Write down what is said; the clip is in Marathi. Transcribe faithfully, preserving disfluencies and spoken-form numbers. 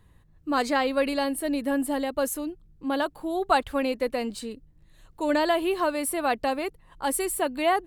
माझ्या आई वडिलांचं निधन झाल्यापासून मला खूप आठवण येते त्यांची. कोणालाही हवेसे वाटावेत असे सगळ्यात